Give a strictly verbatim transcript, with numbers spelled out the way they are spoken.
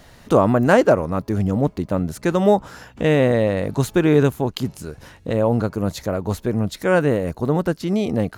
とはあんまりないだろうなというふうに思っていたんですけども、えー、ゴスペルエイドフォーキッズ、えー、音楽の力、ゴスペルの力で子どもたちに何か